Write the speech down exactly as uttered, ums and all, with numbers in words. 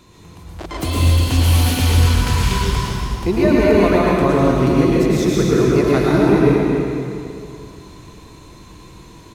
India में comic form में super hero के